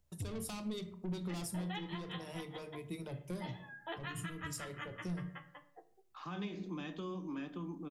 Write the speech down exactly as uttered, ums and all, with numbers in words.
चलो शाम में एक पूरे क्लास में जो भी अपना है एक बार मीटिंग रखते हैं और उसमें डिसाइड करते हैं। हाँ नहीं मैं तो मैं तो